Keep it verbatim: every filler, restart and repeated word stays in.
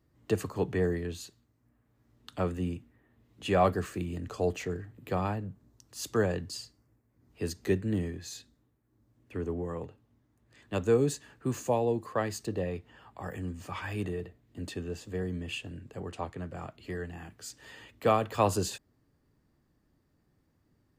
difficult barriers of the geography and culture, God spreads his good news through the world. Now, those who follow Christ today are invited into this very mission that we're talking about here in Acts. God causes